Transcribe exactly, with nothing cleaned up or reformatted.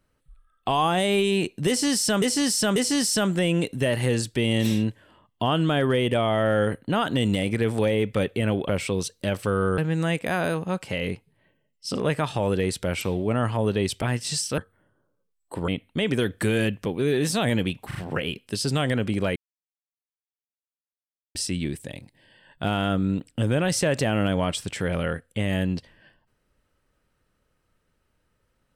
I this is some this is some this is something that has been on my radar, not in a negative way, but in a specials ever. I've been like, oh, okay. So like a holiday special, winter holiday special. It's just uh, great. Maybe they're good, but it's not going to be great. This is not going to be like a C U thing. Um, and then I sat down and I watched the trailer, and